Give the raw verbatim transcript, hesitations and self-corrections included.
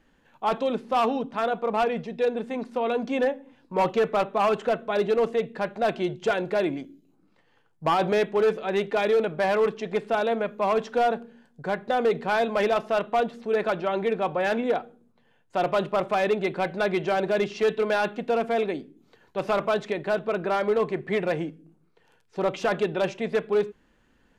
अतुल साहू थाना प्रभारी जितेंद्र सिंह सोलंकी ने मौके पर पहुंचकर परिजनों से घटना की जानकारी ली। बाद में पुलिस अधिकारियों ने बहरोड चिकित्सालय में पहुंचकर घटना में घायल महिला सरपंच सुरेखा जांगीड़ का बयान लिया। सरपंच पर फायरिंग की घटना की जानकारी क्षेत्र में आग की तरह फैल गई तो सरपंच के घर पर ग्रामीणों की भीड़ रही। सुरक्षा की दृष्टि से पुलिस